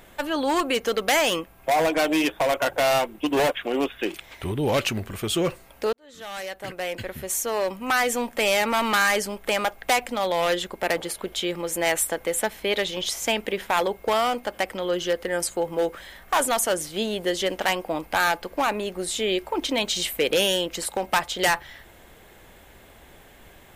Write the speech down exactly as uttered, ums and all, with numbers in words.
Flávio Lube, tudo bem? Fala, Gabi, fala, Cacá, tudo ótimo, e você? Tudo ótimo, professor. Tudo jóia também, professor. Mais um tema, mais um tema tecnológico para discutirmos nesta terça-feira. A gente sempre fala o quanto a tecnologia transformou as nossas vidas, de entrar em contato com amigos de continentes diferentes, compartilhar